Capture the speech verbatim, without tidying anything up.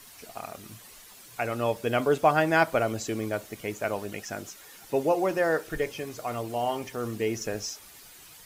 Um, I don't know if the numbers behind that, but I'm assuming that's the case. That only makes sense. But what were their predictions on a long-term basis